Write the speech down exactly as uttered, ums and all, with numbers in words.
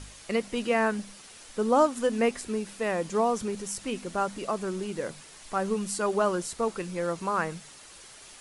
and it began, "The love that makes me fair draws me to speak about the other leader, by whom so well is spoken here of mine.